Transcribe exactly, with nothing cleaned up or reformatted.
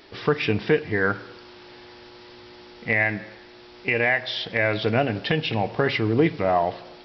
friction fit here, and it acts as an unintentional pressure relief valve